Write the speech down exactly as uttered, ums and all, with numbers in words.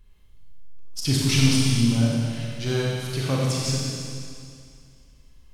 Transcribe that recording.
z těch zkušeností víme, že v těch lavicích se